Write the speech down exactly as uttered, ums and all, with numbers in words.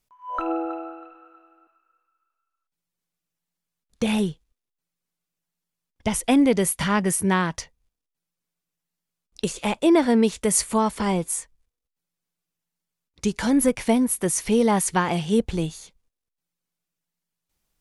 Day. Das Ende des Tages naht. Ich erinnere mich des Vorfalls. Die Konsequenz des Fehlers war erheblich.